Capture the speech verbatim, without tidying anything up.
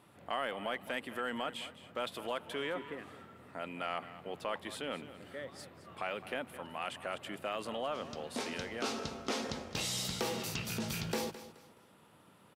All right, well, Mike, thank you very much. Best of luck to you. you and uh, we'll talk to you soon. Okay. Pilot Kent from Oshkosh two thousand eleven. We'll see you again.